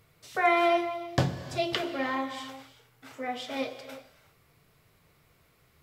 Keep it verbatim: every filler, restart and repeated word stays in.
Spray. Take your brush, brush it.